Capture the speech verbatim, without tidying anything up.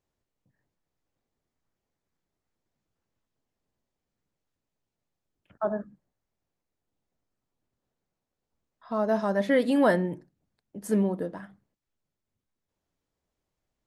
好的，好的，好的，是英文字幕对吧？